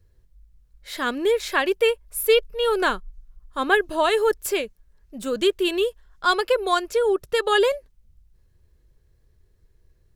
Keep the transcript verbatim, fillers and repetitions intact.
সামনের সারিতে সীট নিও না। আমার ভয় হচ্ছে যদি তিনি আমাকে মঞ্চে উঠতে বলেন।